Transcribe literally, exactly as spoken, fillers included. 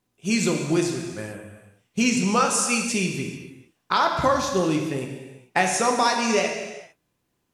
he's a wizard, man. He's must-see T V. I personally think, as somebody that